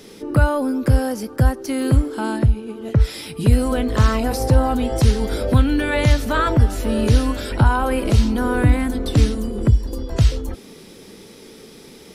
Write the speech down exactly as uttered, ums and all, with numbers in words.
Growing cause it got too hard. You and I are stormy too. Wonder if I'm good for you. Are we ignoring the truth?